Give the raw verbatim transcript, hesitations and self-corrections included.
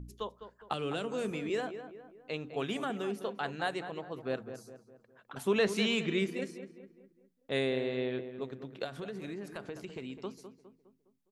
a lo largo de mi vida, en Colima no he visto a nadie con ojos verdes. Azules sí, grises, eh, lo que tú, azules y grises, cafés ligeritos,